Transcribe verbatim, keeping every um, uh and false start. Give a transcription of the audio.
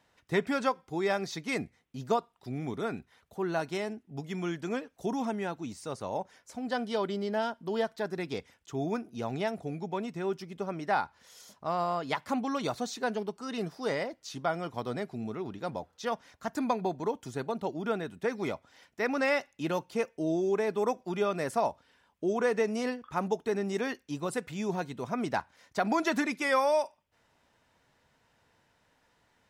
대표적 보양식인 이것 국물은 콜라겐, 무기물 등을 고루 함유하고 있어서 성장기 어린이나 노약자들에게 좋은 영양 공급원이 되어주기도 합니다. 어, 약한 불로 여섯 시간 정도 끓인 후에 지방을 걷어낸 국물을 우리가 먹죠. 같은 방법으로 두세 번 더 우려내도 되고요. 때문에 이렇게 오래도록 우려내서 오래된 일, 반복되는 일을 이것에 비유하기도 합니다. 자, 문제 드릴게요.